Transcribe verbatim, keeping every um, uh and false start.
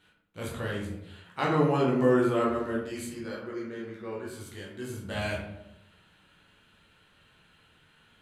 That's crazy. I remember one of the murders that I remember in D C that really made me go, "This is getting, this is bad."